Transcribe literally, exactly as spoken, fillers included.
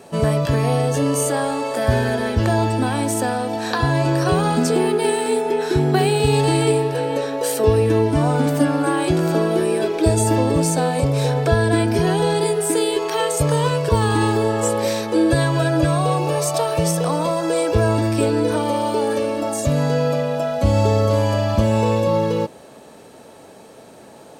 My prison cell that I built myself, I called your name, waiting for your warmth and light, for your blissful sight. But I couldn't see past the clouds. There were no more stars, only broken hearts.